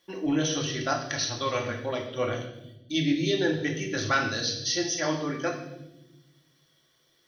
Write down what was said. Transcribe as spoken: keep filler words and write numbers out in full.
Una societat caçadora-recol·lectora i vivien en petites bandes sense autoritat.